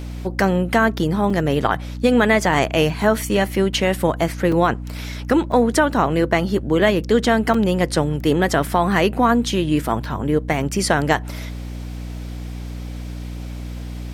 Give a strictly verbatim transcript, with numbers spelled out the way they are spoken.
更加健康嘅未來，英文呢就係 A Healthier Future for Everyone。咁澳洲糖尿病協會呢亦都將今年嘅重點呢就放喺關注預防糖尿病之上嘅。